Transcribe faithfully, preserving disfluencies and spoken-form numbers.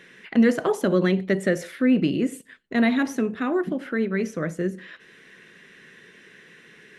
And there's also a link that says freebies, and I have some powerful free resources